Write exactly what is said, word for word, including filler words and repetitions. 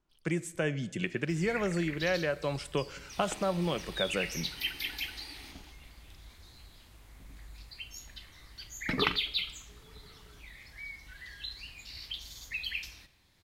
Представители Федрезерва заявляли о том, что основной показатель